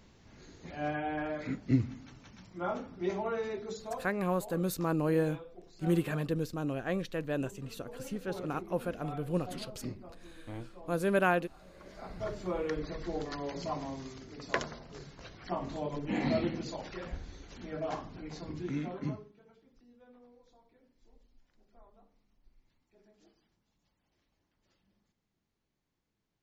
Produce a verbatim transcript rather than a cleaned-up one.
Krankenhaus, da müssen mal neue, die Medikamente müssen mal neu eingestellt werden, dass die nicht so aggressiv ist und aufhört, andere Bewohner zu schubsen. Und dann sehen wir da halt...